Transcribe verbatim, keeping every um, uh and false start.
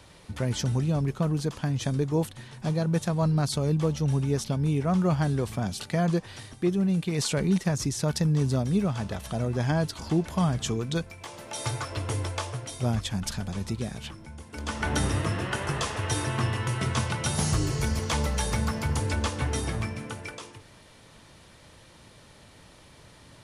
رئیس جمهوری آمریکا روز پنجشنبه گفت اگر بتوان مسائل با جمهوری اسلامی ایران را حل و فصل کرد بدون اینکه اسرائیل تأسیسات نظامی را هدف قرار دهد خوب خواهد شد. و چند خبر دیگر.